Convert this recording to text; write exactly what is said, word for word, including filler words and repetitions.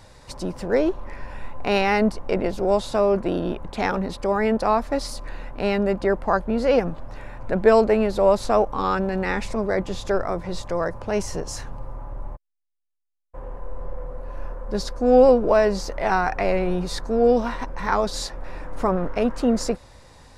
sixty-three, and it is also the town historian's office and the Deer Park Museum. The building is also on the National Register of Historic Places. The school was uh, a schoolhouse from eighteen sixty